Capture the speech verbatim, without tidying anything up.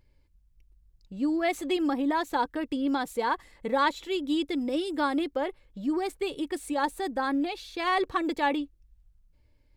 US दी महिला साकर टीम आसेआ राश्ट्री गीत नेईं गाने पर यूऐस्स दे इक सियासतदान ने शैल फंड चाढ़ी।